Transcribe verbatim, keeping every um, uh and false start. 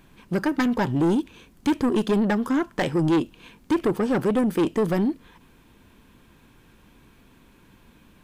và các ban quản lý tiếp thu ý kiến đóng góp tại hội nghị, tiếp tục phối hợp với đơn vị tư vấn